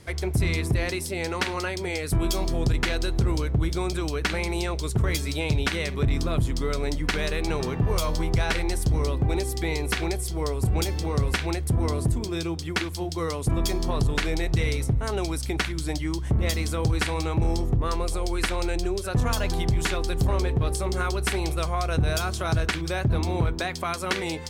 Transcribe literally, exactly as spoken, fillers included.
Like them tears, daddy's here, no more nightmares. We gon' pull together through it, we gon' do it. Laney uncle's crazy, ain't he? Yeah, but he loves you, girl, and you better know it. We're all we got in this world. When it spins, when it swirls, when it whirls, when it twirls. Two little beautiful girls looking puzzled in a daze. I know it's confusing you. Daddy's always on the move, mama's always on the news. I try to keep you sheltered from it, but somehow it seems the harder that I try to do that, the more it backfires on me.